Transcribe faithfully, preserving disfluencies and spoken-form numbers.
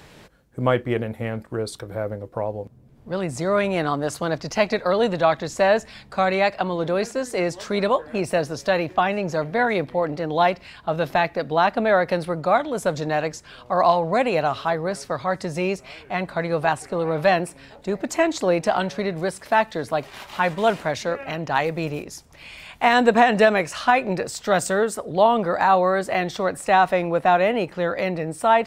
who might be at enhanced risk of having a problem. Really zeroing in on this one. If detected early, the doctor says cardiac amyloidosis is treatable. He says the study findings are very important in light of the fact that Black Americans, regardless of genetics, are already at a high risk for heart disease and cardiovascular events, due potentially to untreated risk factors like high blood pressure and diabetes. And the pandemic's heightened stressors, longer hours, and short staffing without any clear end in sight